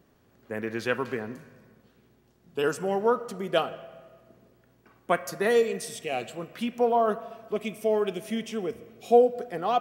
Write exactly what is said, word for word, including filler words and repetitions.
than it has ever been. There's more work to be done. But today in Saskatchewan, people are looking forward to the future with hope and optimism.